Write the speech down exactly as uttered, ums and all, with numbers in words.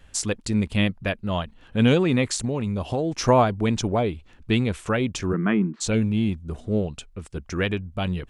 slept in the camp that night, and early next morning the whole tribe went away, being afraid to remain so near the haunt of the dreaded Bunyip.